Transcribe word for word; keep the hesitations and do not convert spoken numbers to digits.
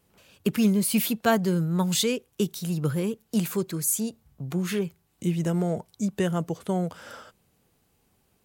Et puis, il ne suffit pas de manger équilibré, il faut aussi bouger. Évidemment, hyper important.